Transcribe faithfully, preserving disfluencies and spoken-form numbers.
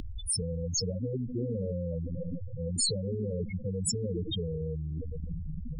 c'est la même que euh, une soirée euh, qui commençait avec euh,